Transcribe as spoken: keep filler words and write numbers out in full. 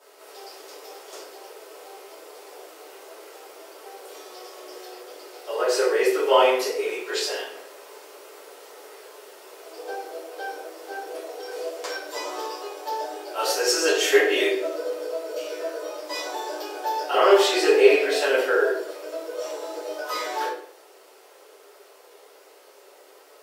Alexa, raise the volume to eighty percent. Oh, so this is a tribute. I don't know if she's at eighty percent of her